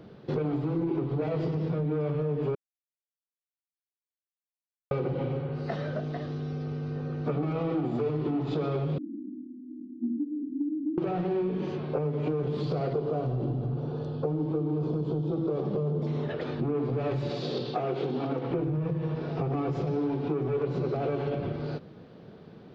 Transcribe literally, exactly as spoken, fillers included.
तंजीमी इजलास लिखा गया है जो तमाम जोन इंचार्ज है और जो सादका है उनके लिए खुसूसी तौर पर ये इजलास आज मुनक्किद है। हमारे के ज़ेर सदारत